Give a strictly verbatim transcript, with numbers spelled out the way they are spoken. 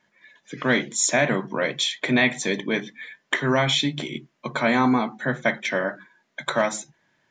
The Great Seto Bridge connected with Kurashiki, Okayama Prefecture, across